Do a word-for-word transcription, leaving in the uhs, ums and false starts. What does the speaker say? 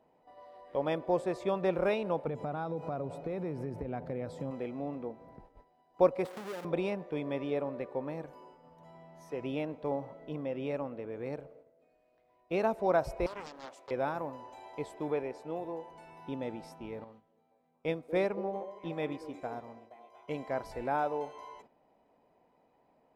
Tomen posesión del reino preparado para ustedes desde la creación del mundo, porque estuve hambriento y me dieron de comer, sediento y me dieron de beber. Era forastero y me hospedaron, estuve desnudo y me vistieron, enfermo y me visitaron, encarcelado